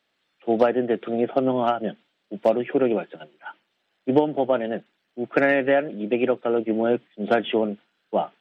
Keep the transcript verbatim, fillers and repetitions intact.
조 바이든 대통령이 서명하면 곧바로 효력이 발생합니다. 이번 법안에는 우크라이나에 대한 이백일억 달러 규모의 군사 지원과